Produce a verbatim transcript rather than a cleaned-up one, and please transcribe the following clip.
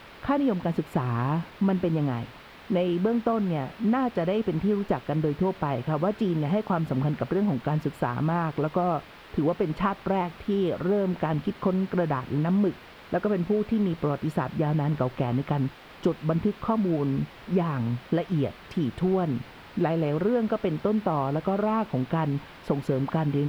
ค่านิยมการศึกษามันเป็นยังไงในเบื้องต้นเนี่ยน่าจะได้เป็นที่รู้จักกันโดยทั่วไปค่ะว่าจีนเนี่ยให้ความสำคัญกับเรื่องของการศึกษามากแล้วก็ถือว่าเป็นชาติแรกที่เริ่มการคิดค้นกระดาษน้ำหมึกแล้วก็เป็นผู้ที่มีประวัติศาสตร์ยาวนานเก่าแก่ในการจดบันทึกข้อมูลอย่างละเอียดถี่ถ้วนหลายๆเรื่องก็เป็นต้นต่อแล้วก็รากของการส่งเสริมการเรียน